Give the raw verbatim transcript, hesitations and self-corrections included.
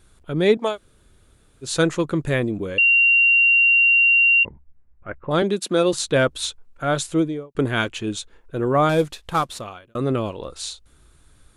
I made my the central companionway. I climbed its metal steps, passed through the open hatches, and arrived topside on the Nautilus.